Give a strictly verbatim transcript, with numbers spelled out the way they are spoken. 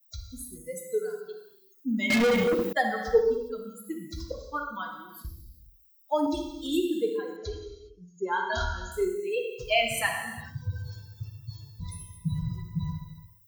इस रेस्तोरां की मैंने तनख्वाह की कमी से बहुत मायूस हूँ और ये एक दिहाई से ज्यादा अरसे से ऐसा ही